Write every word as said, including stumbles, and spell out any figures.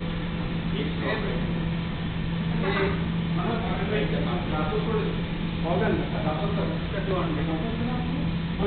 Organ,